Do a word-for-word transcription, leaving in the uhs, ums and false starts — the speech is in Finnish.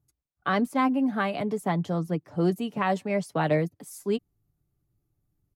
I'm snagging high-end essentials like cozy cashmere sweaters, sleek